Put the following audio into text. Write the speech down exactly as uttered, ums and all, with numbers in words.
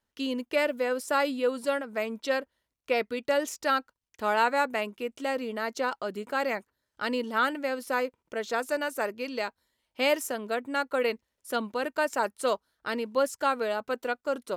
Fincare वेवसाय येवजण venture कॅपिटलस्टांक थळाव्या बँकेंतल्या रिणाच्या अधिकाऱ्यांक आनी ल्हान वेवसाय प्रशासना सारकिल्या हेर संघटणां कडेन संपर्क सादचो आनी बसका वेळापत्रक करचो.